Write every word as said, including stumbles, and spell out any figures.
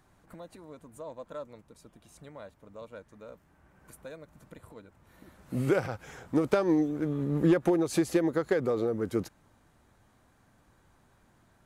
Локомотив этот зал в Отрадном-то все-таки снимать продолжает, туда постоянно кто-то приходит. Да, но там, я понял, система какая должна быть. Вот